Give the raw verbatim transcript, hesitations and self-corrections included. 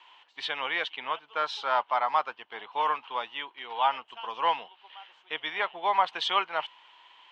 της ενορίας κοινότητας Παραμάτα και περιχώρων του Αγίου Ιωάννου του Προδρόμου. Επειδή ακουγόμαστε σε όλη την